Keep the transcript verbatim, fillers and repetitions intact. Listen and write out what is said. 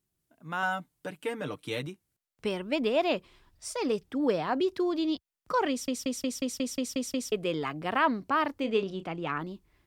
Ma perché me lo chiedi? Per vedere se le tue abitudini corrispondono della gran parte degli italiani.